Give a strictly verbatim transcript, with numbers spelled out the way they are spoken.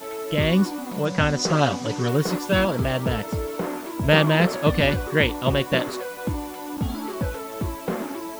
Gangs? What kind of style? Like realistic style or Mad Max? Mad Max? Okay, great. I'll make that.